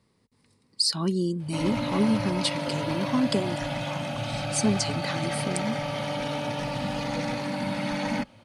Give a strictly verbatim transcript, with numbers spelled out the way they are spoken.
所以你可以向長期用開嘅銀行申請貸款